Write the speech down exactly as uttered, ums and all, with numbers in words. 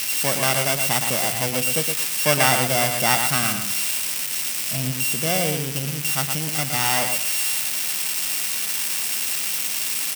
Fort Lauderdale chapter at holistic fort lauderdale dot com. And today we're going to be talking about